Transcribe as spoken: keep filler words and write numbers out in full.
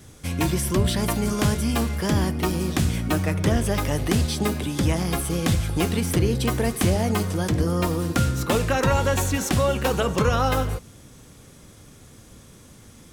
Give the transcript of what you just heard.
Или слушать мелодию капель. Но когда закадычный приятель мне при встрече протянет ладонь, сколько радости, сколько добра.